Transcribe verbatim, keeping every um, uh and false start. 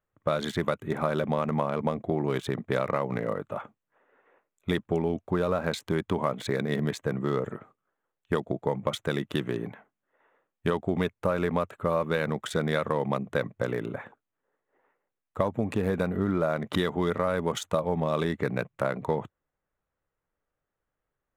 pääsisivät ihailemaan maailman kuuluisimpia raunioita. Lippuluukkuja lähestyi tuhansien ihmisten vyöry. Joku kompasteli kiviin. Joku mittaili matkaa Venuksen ja Rooman temppelille. Kaupunki heidän yllään kiehui raivosta omaa liikennettään kohti.